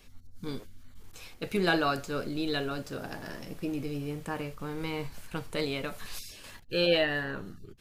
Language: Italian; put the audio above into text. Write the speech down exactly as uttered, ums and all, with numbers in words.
Mm. È più l'alloggio, lì l'alloggio è, quindi devi diventare come me frontaliero. E, ehm,